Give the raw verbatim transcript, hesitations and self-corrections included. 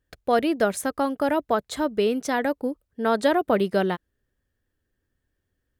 ପରିଦର୍ଶକଙ୍କର ପଛ ବେଞ୍ଚ ଆଡ଼କୁ ନଜର ପଡ଼ିଗଲା ।